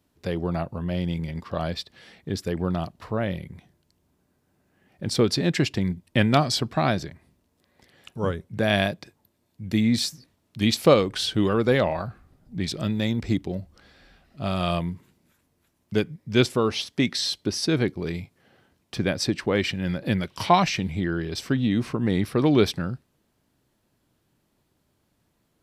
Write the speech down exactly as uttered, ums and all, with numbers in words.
they were not remaining in Christ is they were not praying. And so it's interesting and not surprising, right, that these these folks, whoever they are, these unnamed people, um, that this verse speaks specifically to that situation. And the, and the caution here is for you, for me, for the listener,